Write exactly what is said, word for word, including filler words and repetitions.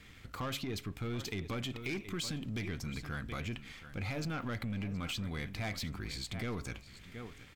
Karski has proposed a budget eight percent bigger than the current budget, but has not recommended much in the way of tax increases to go with it.